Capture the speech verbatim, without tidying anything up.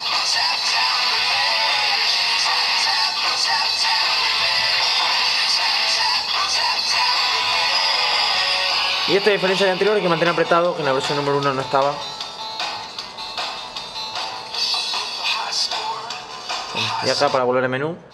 Y esta diferencia del anterior hay que mantener apretado, que en la versión número uno no estaba. Y acá para volver al menú.